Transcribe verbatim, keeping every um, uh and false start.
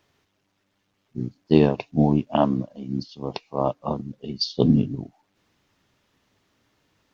I ddeall mwy am ein sefyllfa yn eu synnu nhw